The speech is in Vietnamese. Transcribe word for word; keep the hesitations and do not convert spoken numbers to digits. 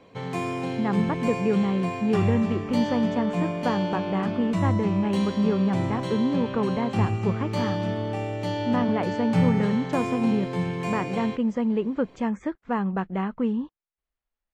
Nắm bắt được điều này, nhiều đơn vị kinh doanh trang sức vàng bạc đá quý ra đời ngày một nhiều nhằm đáp ứng nhu cầu đa dạng của khách hàng, mang lại doanh thu lớn cho doanh nghiệp. Bạn đang kinh doanh lĩnh vực trang sức vàng bạc đá quý.